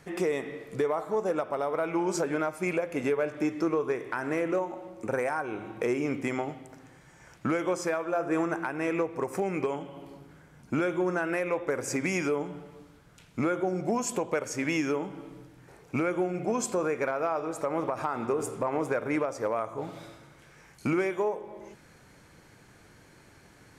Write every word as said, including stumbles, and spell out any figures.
Que debajo de la palabra luz hay una fila que lleva el título de anhelo real e íntimo. Luego se habla de un anhelo profundo, luego un anhelo percibido, luego un gusto percibido, luego un gusto degradado, estamos bajando, vamos de arriba hacia abajo, luego